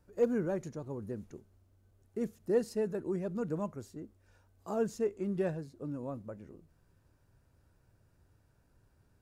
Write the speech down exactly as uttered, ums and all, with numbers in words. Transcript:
every right to talk about them too. If they say that we have no democracy, I'll say India has only one party rule.